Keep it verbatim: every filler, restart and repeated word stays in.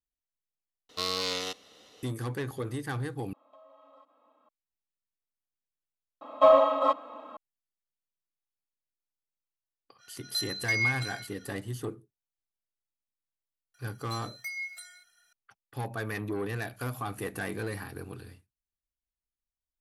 จริงเขาเป็นคนที่ทำให้ผมเสียเสียใจมากอะเสียใจที่สุด แล้วก็พอไปแมนยูเนี่ยแหละก็ความเสียใจก็เลยหายไปหมดเลย